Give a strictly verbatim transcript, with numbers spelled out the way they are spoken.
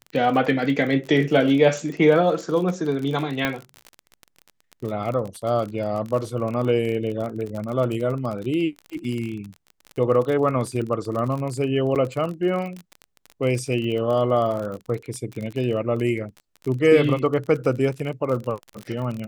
Ya matemáticamente la liga, si si gana Barcelona, se termina mañana. Claro, o sea, ya Barcelona le, le, ga- le gana la Liga al Madrid y yo creo que, bueno, si el Barcelona no se llevó la Champions, pues se lleva la, pues que se tiene que llevar la Liga. ¿Tú qué, de pronto, Sí, qué expectativas tienes para el partido de mañana?